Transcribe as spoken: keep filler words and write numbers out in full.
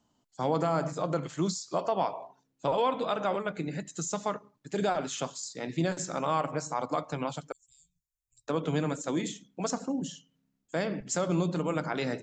فهو ده دي تقدر بفلوس؟ لا طبعا. فهو برضه ارجع اقول لك ان حته السفر بترجع للشخص. يعني في ناس، انا اعرف ناس تعرض لها اكتر من عشرة آلاف، مرتباتهم هنا ما تساويش وما سافروش، فاهم؟ بسبب النقطه اللي بقول لك عليها دي.